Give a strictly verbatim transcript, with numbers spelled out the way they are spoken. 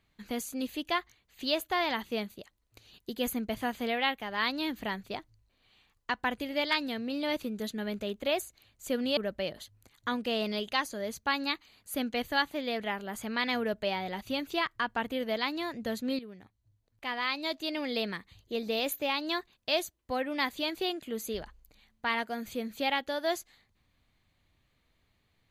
significa fiesta de la ciencia, y que se empezó a celebrar cada año en Francia. A partir del año mil novecientos noventa y tres se unieron europeos, aunque en el caso de España se empezó a celebrar la Semana Europea de la Ciencia a partir del año dos mil uno. Cada año tiene un lema, y el de este año es Por una ciencia inclusiva, para concienciar a todos